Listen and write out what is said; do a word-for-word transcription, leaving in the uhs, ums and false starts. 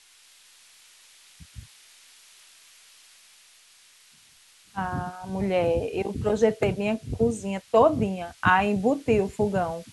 Ah, mulher, eu projetei minha cozinha todinha, aí embuti o fogão.